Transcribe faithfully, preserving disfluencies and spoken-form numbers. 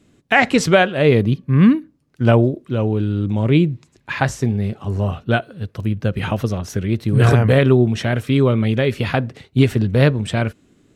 اعكس بقى الآية دي. امم لو لو المريض حس ان الله لا الطبيب ده بيحافظ على سريتي وياخد نعم. باله ومش عارف ايه، وما يلاقي في حد يقفل الباب ومش عارف